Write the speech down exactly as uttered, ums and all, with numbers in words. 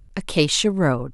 Acacia Road.